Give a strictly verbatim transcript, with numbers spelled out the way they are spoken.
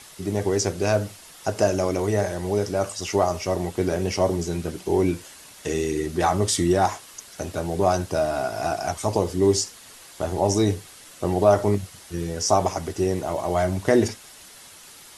الدنيا كويسه في دهب. حتى لو لو هي موجوده تلاقيها رخيصه شويه عن شرم وكده، لان شرم زي انت بتقول إيه، بيعاملوك سياح. فانت الموضوع انت الخطوه الفلوس، فاهم قصدي؟ فالموضوع يكون إيه، صعب حبتين او او مكلف.